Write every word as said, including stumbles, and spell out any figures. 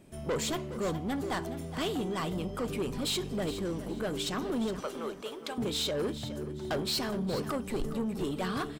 Bộ sách gồm năm tập tái hiện lại những câu chuyện hết sức đời thường của gần sáu mươi nhân vật nổi tiếng trong lịch sử. Ẩn sau mỗi câu chuyện dung dị đó